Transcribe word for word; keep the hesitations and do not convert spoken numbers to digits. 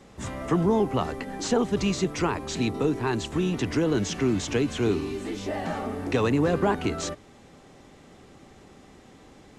From Rollplug, self-adhesive tracks leave both hands free to drill and screw straight through. Go anywhere brackets.